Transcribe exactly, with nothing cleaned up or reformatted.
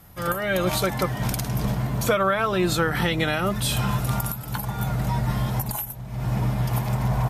Alright, looks like the Federales are hanging out.